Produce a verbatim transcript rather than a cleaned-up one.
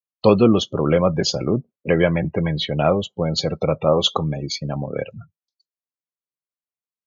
Todos los problemas de salud previamente mencionados pueden ser tratados con medicina moderna.